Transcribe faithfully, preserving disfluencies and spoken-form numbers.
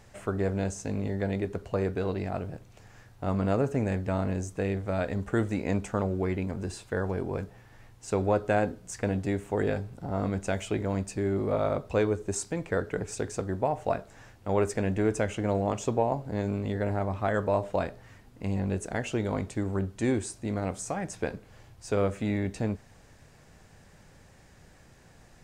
forgiveness, and you're going to get the playability out of it. Um, another thing they've done is they've uh, improved the internal weighting of this fairway wood. So what that's going to do for you, um, it's actually going to uh, play with the spin characteristics of your ball flight. Now what it's going to do, it's actually going to launch the ball, and you're going to have a higher ball flight. And it's actually going to reduce the amount of side spin. So if you tend